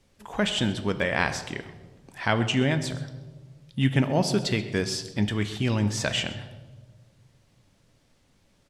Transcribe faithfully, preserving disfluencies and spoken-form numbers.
questions would they ask you? How would you answer? You can also take this into a healing session.